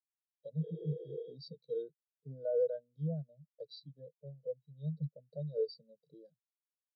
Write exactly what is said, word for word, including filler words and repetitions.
En este sentido dice que el lagrangiano exhibe un rompimiento espontáneo de simetría.